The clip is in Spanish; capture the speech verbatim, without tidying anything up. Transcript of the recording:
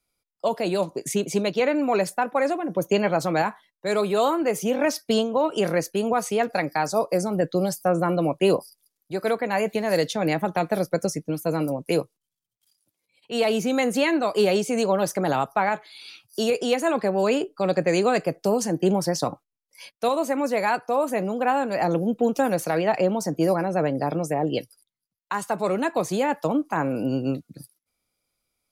ok, yo, si, si me quieren molestar por eso, bueno, pues tienes razón, ¿verdad? Pero yo donde sí respingo y respingo así al trancazo es donde tú no estás dando motivo. Yo creo que nadie tiene derecho a venir a faltarte respeto si tú no estás dando motivo. Y ahí sí me enciendo y ahí sí digo, no, es que me la va a pagar. Y, y es a lo que voy con lo que te digo de que todos sentimos eso. Todos hemos llegado, todos en un grado, en algún punto de nuestra vida hemos sentido ganas de vengarnos de alguien. Hasta por una cosilla tonta.